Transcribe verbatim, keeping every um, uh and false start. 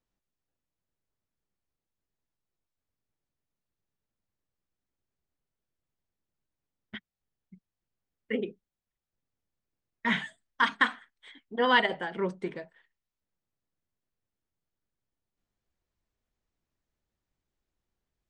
Sí. No barata, rústica.